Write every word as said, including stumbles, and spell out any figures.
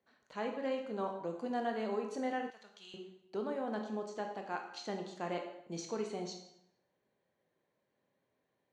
タイブレイクのろくたいななで追い詰められたとき、どのような気持ちだったか記者に聞かれ、錦織選手。